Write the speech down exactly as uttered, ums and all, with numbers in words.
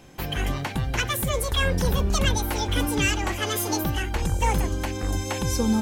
私の時間を削ってまでする価値のあるお話ですか？どうぞ。その